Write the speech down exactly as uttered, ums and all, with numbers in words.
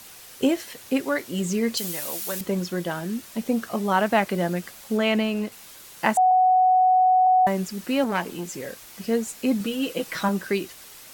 If it were easier to know when things were done, I think a lot of academic planning lines would be a lot easier because it'd be a concrete